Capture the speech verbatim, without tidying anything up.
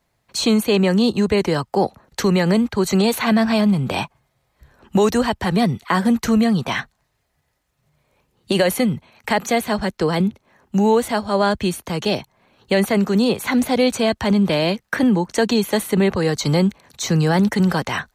오십삼 명이 유배되었고 두 명은 도중에 사망하였는데 모두 합하면 구십이 명이다. 이것은 갑자사화 또한 무오사화와 비슷하게 연산군이 삼사를 제압하는 데에 큰 목적이 있었음을 보여주는 중요한 근거다.